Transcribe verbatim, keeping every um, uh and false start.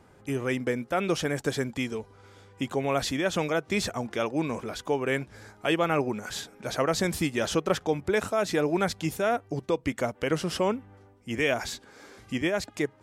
y reinventándose en este sentido. Y como las ideas son gratis, aunque algunos las cobren, ahí van algunas. Las habrá sencillas, otras complejas y algunas quizá utópicas, pero eso son ideas. Ideas que